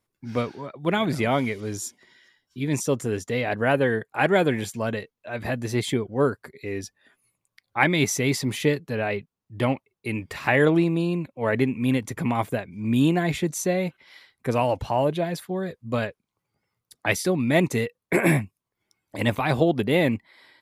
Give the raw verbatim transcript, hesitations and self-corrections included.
But when I was young, it was even still to this day. I'd rather I'd rather just let it. I've had this issue at work is I may say some shit that I don't entirely mean, or I didn't mean it to come off that mean, I should say, because I'll apologize for it, but I still meant it. And if I hold it in,